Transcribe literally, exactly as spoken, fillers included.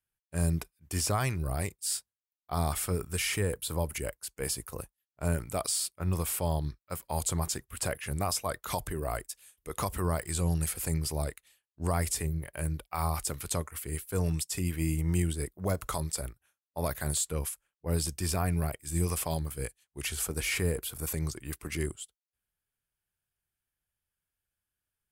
And design rights are for the shapes of objects, basically. Um, that's another form of automatic protection. That's like copyright, but copyright is only for things like writing and art and photography, films, T V, music, web content, all that kind of stuff. Whereas the design right is the other form of it, which is for the shapes of the things that you've produced.